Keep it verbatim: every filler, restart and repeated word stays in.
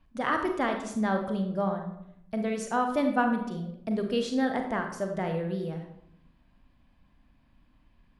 The appetite is now clean gone, and there is often vomiting and occasional attacks of diarrhea.